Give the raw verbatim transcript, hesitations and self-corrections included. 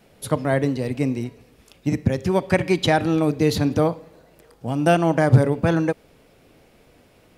పుస్తకం రాయడం జరిగింది. ఇది ప్రతి ఒక్కరికి చేరాలన్న ఉద్దేశంతో వంద నూట యాభై రూపాయలు ఉండే